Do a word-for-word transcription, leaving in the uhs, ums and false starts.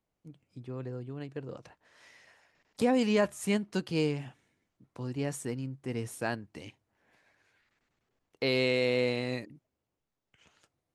Y yo le doy una y pierdo otra. ¿Qué habilidad siento que podría ser interesante? Eh,